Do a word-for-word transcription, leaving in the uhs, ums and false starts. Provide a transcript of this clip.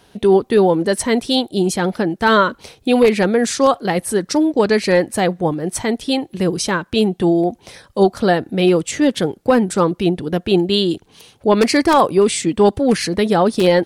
度对我们的餐厅影响很大，因为人们说来自中国的人在我们餐厅留下病毒。Oakland 没有确诊冠状病毒的病例。我们知道有许多不实的谣言